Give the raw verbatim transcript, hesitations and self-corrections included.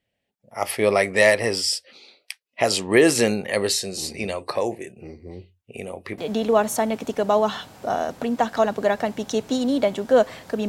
I feel like that has has risen ever since, you know, COVID. Mm-hmm. You know, people... Di luar sana ketika bawah uh, perintah kawalan pergerakan P K P ini dan juga kebimbangan